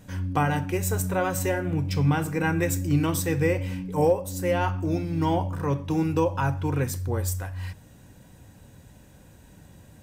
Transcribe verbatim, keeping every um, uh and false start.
para que esas trabas sean mucho más grandes y no se dé o sea un no rotundo a tu respuesta.